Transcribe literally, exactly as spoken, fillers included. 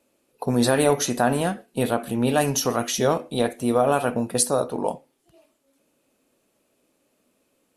Comissari a Occitània i reprimí la insurrecció i activà la reconquesta de Toló.